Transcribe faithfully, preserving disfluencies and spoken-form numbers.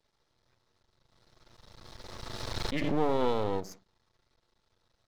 equals